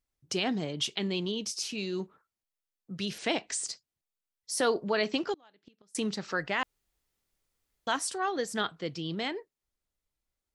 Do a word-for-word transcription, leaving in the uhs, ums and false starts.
damage and they need to be fixed. So what I think a lot of people seem to forget, cholesterol is not the demon.